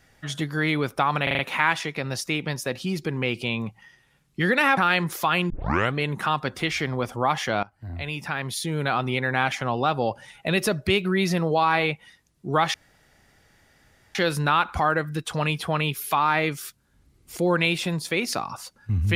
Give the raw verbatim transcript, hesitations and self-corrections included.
degree with Dominic Hasek and the statements that he's been making, you're going to have time finding him in competition with Russia yeah. anytime soon on the international level. And it's a big reason why Russia is not part of the twenty twenty-five Four Nations face-off. Mm-hmm.